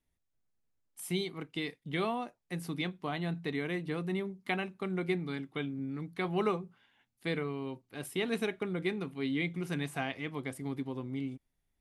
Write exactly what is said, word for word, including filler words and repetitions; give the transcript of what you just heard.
Sí, porque yo en su tiempo, años anteriores, yo tenía un canal con Loquendo, el cual nunca voló, pero hacía el ser con Loquendo, pues yo incluso en esa época, así como tipo dos mil